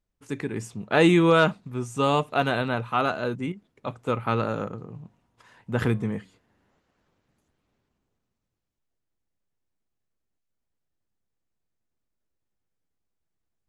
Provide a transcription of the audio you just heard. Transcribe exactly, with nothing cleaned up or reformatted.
افتكر اسمه، ايوه بالظبط. انا انا الحلقه دي اكتر حلقه دخلت دماغي.